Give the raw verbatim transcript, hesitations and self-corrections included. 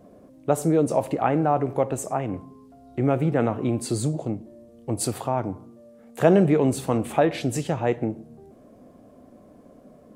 Lassen wir uns auf die Einladung Gottes ein, immer wieder nach ihm zu suchen und zu fragen. Trennen wir uns von falschen Sicherheiten